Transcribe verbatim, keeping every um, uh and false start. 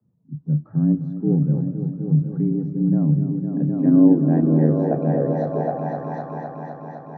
The current school building was previously known as General Vanier Secondary School.